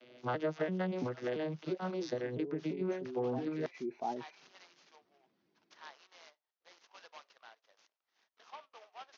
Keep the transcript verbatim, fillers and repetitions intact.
माझ्या फ्रेंडाने म्हटलेलं की आम्ही सेरेंडिपिटी इव्हेंट पळून देऊया. five